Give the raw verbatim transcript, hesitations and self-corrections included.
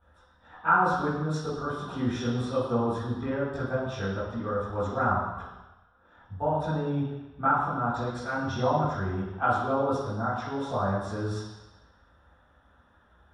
As witnessed the persecutions of those who dared to venture that the earth was round. Botany, mathematics, and geometry, as well as the natural sciences,